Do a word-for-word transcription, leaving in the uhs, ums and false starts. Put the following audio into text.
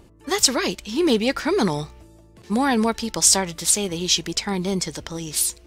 That's right, he may be a criminal. More and more people started to say that he should be turned in to the police.